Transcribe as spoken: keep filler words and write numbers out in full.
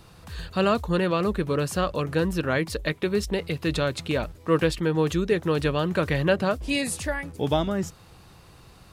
हलाक होने वालों के वरसा और गन्स राइट्स एक्टिविस्ट ने एहतजाज किया। प्रोटेस्ट में मौजूद एक नौजवान का कहना था, ओबामा